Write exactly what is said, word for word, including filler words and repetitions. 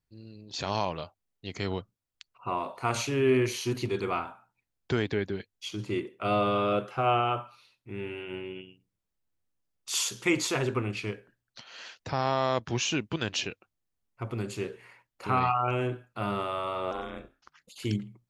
嗯，想好了，你可以问。好，它是实体的，对吧？对对对，实体，呃，它嗯，吃可以吃还是不能吃？它不是不能吃。它不能吃，它对，呃体